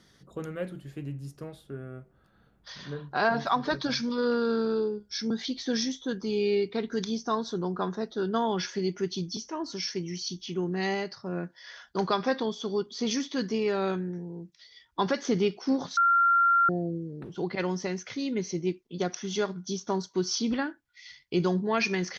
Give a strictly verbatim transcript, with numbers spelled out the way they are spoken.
chronomètre où tu fais des distances euh, même euh, En fait, je me, je me fixe juste des quelques distances. Donc, en fait, non, je fais des petites distances. Je fais du six kilomètres. Euh, donc, en fait, on se re... c'est juste des... Euh... En fait, c'est des courses auxquelles on s'inscrit, mais c'est des... il y a plusieurs distances possibles. Et donc, moi, je m'inscris